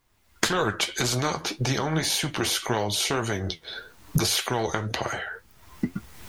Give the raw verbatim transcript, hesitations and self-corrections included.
Kl'rt is not the only Super-Skrull serving the Skrull Empire.